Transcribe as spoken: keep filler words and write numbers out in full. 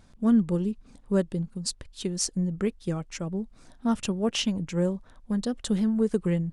One bully, who had been conspicuous in the brickyard trouble, after watching a drill, went up to him with a grin.